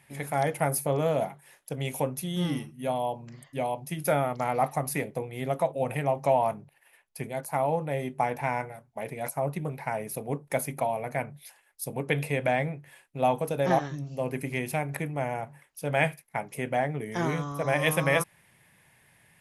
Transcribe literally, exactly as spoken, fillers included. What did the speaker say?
คล้ายๆ transferer อ่ะจะมีคนที่อืมยอมยอมที่จะมารับความเสี่ยงตรงนี้แล้วก็โอนให้เราก่อนถึง account ในปลายทางอ่ะหมายถึง account ที่เมืองไทยสมมุติกสิกรแล้วกันสมมุติเป็น K-Bank เราก็จะได้รับ อ่า notification ขึ้นมาใช่ไหมผ่าน K-Bank หรืออ๋อใช่ไหม เอส เอ็ม เอส